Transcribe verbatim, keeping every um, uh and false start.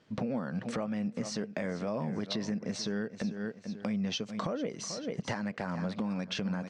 born from an Isser Erva, which is an Isser, an, an Oynish of Kores. The Tanna Kamma is going like Shimon